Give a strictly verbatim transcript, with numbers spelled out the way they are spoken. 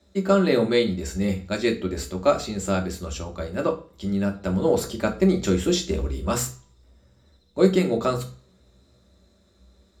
関連をメインにですね、ガジェットですとか新サービスの紹介など気になったものを好き勝手にチョイスしております。ご意見ご感想